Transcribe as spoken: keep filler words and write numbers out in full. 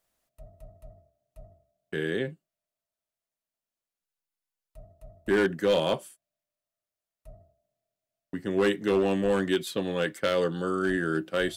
Okay. Jared Goff. We can wait and go one more and get someone like Kyler Murray or Tyson